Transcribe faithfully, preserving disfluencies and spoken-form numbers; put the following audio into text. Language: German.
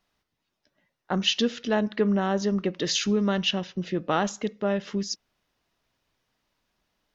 Am Stiftland-Gymnasium gibt es Schulmannschaften für Basketball, Fußball